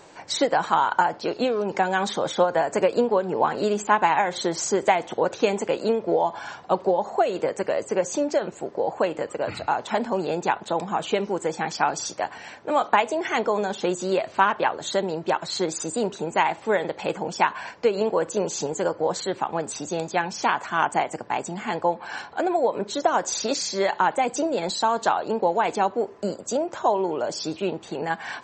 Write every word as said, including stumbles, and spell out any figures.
是的哈，呃，就一如你刚刚所说的，这个英国女王伊丽莎白二世是在昨天这个英国呃国会的这个这个新政府国会的这个呃传统演讲中哈宣布这项消息的。那么白金汉宫呢随即也发表了声明，表示习近平在夫人的陪同下对英国进行这个国事访问期间将下榻在这个白金汉宫。呃，那么我们知道，其实啊，在今年稍早，英国外交部已经透露了习近平呢